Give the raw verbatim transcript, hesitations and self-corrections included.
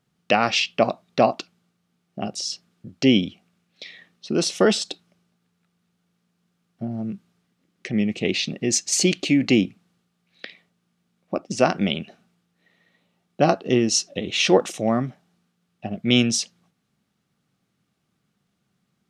dash dot dot. That's D. So this first um, communication is C Q D. What does that mean? That is a short form, and it means